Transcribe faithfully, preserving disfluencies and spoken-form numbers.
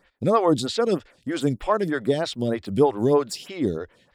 In other words, instead of using part of your gas money to build roads here